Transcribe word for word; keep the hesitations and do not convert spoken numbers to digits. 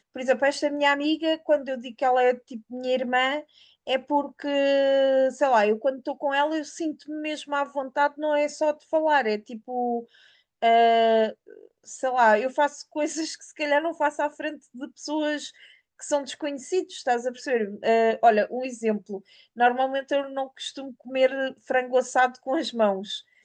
Por exemplo, esta minha amiga, quando eu digo que ela é tipo minha irmã, é porque, sei lá, eu quando estou com ela eu sinto-me mesmo à vontade, não é só de falar, é tipo, uh, sei lá, eu faço coisas que se calhar não faço à frente de pessoas que são desconhecidos, estás a perceber? Uh, olha, um exemplo, normalmente eu não costumo comer frango assado com as mãos.